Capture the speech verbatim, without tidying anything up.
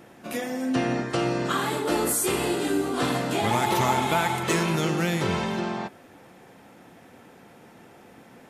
When I climb back in the ring.